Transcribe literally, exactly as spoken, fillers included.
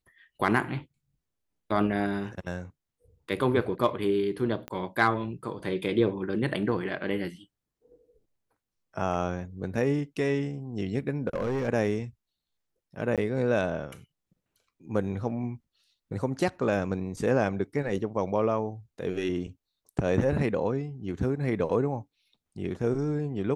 quá nặng ấy. Còn à, À, cái công việc của cậu thì thu nhập có cao không? Cậu thấy cái điều lớn nhất đánh đổi là ở đây là gì? ờ, mình thấy cái nhiều nhất đánh đổi ở đây ở đây có nghĩa là mình không mình không chắc là mình sẽ làm được cái này trong vòng bao lâu, tại vì thời thế thay đổi, nhiều thứ nó thay đổi đúng không? Nhiều thứ, nhiều lúc